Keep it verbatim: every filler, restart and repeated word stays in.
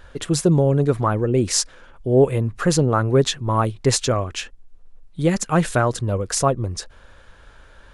It was the morning of my release, or in prison language, my discharge. Yet I felt no excitement.